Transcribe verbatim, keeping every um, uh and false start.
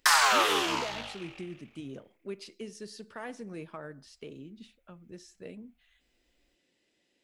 we need to actually do the deal, which is a surprisingly hard stage of this thing.